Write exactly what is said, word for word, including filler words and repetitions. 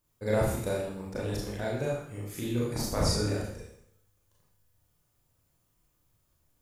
Gráfica de la montaña Esmeralda en Filo Espacio de Arte.